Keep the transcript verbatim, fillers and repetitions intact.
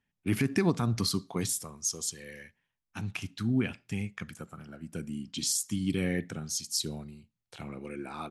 Riflettevo tanto su questo, non so se anche tu e a te è capitata nella vita di gestire transizioni tra un lavoro e l'altro.